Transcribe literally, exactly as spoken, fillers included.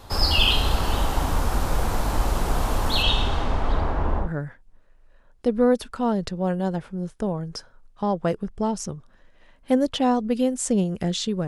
Her. The birds were calling to one another from the thorns, all white with blossom, and the child began singing as she went.